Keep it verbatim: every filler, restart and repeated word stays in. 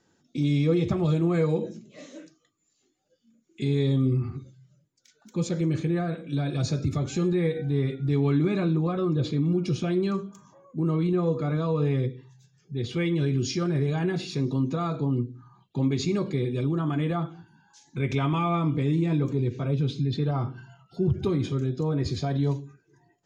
Y hoy estamos de nuevo, eh, cosa que me genera la, la satisfacción de, de, de volver al lugar donde hace muchos años uno vino cargado de, de sueños, de ilusiones, de ganas, y se encontraba con, con vecinos que de alguna manera reclamaban, pedían lo que les, para ellos les era justo y sobre todo necesario